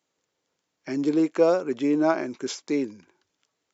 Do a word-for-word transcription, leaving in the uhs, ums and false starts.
Anjelica Regena and Christene